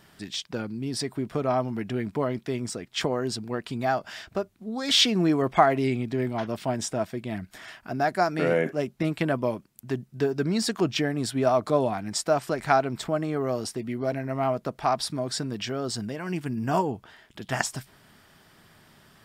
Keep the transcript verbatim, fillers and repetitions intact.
the music we put on when we're doing boring things like chores and working out, but wishing we were partying and doing all the fun stuff again. And that got me right. like thinking about the, the the musical journeys we all go on and stuff like how them twenty year olds, they be running around with the Pop Smokes and the drills and they don't even know that that's the